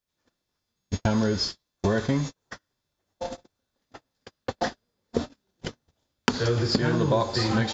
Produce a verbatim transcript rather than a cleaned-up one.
The camera is working. So this on the box. Make